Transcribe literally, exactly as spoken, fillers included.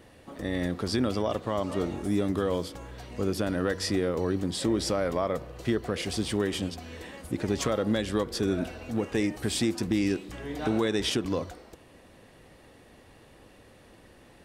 And because, you know, there's a lot of problems with the young girls, whether it's anorexia or even suicide, a lot of peer pressure situations, because they try to measure up to the, what they perceive to be the way they should look.